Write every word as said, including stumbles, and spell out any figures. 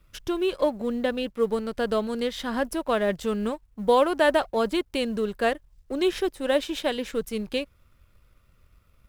দুষ্টুমি ও গুন্ডামির প্রবণতা দমনে সাহায্য করার জন্য বড় দাদা অজিত তেন্ডুলকর ঊনিশশো চুরাশি সালে সচিনকে